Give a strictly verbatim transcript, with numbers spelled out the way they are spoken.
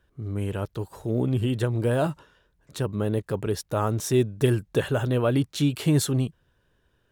मेरा तो खून ही जम गया जब मैंने कब्रिस्तान से दिल दहलाने वाली चीखें सुनीं।